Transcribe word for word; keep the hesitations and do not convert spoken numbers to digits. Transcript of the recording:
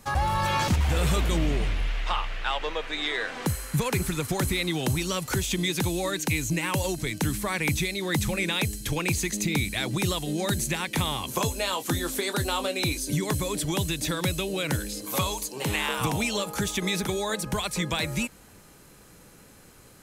The Hook Award. Pop Album of the Year. Voting for the fourth annual We Love Christian Music Awards is now open through Friday, January twenty-ninth, twenty sixteen at we love awards dot com. Vote now for your favorite nominees. Your votes will determine the winners. Vote now. The We Love Christian Music Awards brought to you by the